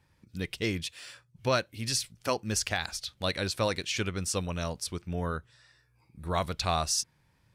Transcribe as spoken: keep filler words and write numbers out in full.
Nick Cage, but he just felt miscast. Like, I just felt like it should have been someone else with more gravitas.